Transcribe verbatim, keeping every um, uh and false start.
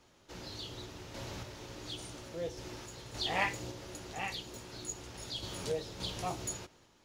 Chris. Ah. Ah. Chris. Come.